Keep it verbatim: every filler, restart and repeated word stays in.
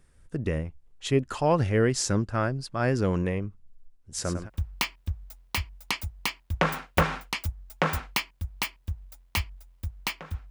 the day she had called Harry sometimes by his own name, and sometimes...